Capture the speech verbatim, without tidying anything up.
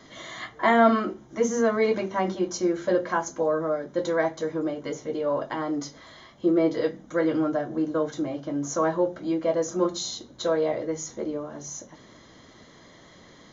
Um, this is a really big thank you to Philip Casbour, the director who made this video, and he made a brilliant one that we love to make, and so I hope you get as much joy out of this video as